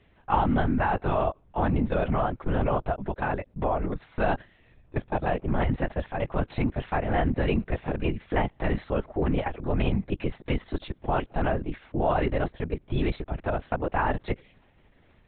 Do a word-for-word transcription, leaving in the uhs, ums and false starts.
ho mandato ogni giorno anche una nota vocale bonus per parlare di mindset, per fare coaching, per fare mentoring, per farvi riflettere su alcuni argomenti che spesso ci portano al di fuori dei nostri obiettivi, ci portano a sabotarci.